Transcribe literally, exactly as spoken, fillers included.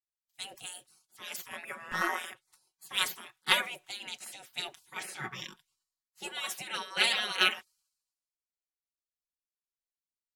thinking, transform your mind, transform everything that you feel pressure about. He wants you to lay all that